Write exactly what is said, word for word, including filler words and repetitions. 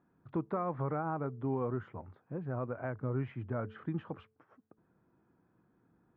totaal verraden door Rusland. He, ze hadden eigenlijk een Russisch-Duits vriendschapsverdrag